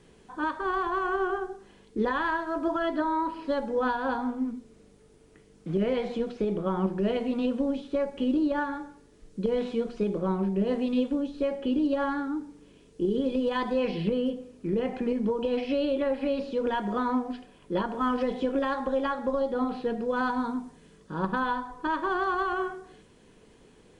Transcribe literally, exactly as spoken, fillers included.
Ah ah, l'arbre dans ce bois, de sur ses branches, devinez-vous ce qu'il y a? De sur ses branches, devinez-vous ce qu'il y a? Il y a des geais, le plus beau des geais, le jet sur la branche, la branche sur l'arbre et l'arbre dans ce bois. Ah ah ah ah,